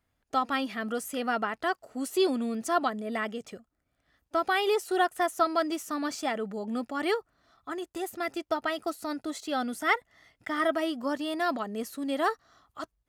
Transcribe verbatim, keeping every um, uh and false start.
तपाईँ हाम्रो सेवाबाट खुसी हुनुहुन्छ भन्ने लागेथ्यो। तपाईँले सुरक्षासम्बन्धी समस्याहरू भोग्नुपऱ्यो अनि त्यसमाथि तपाईँको सन्तुष्टिअनुसार कारबाही गरिएन भन्ने सुनेर अति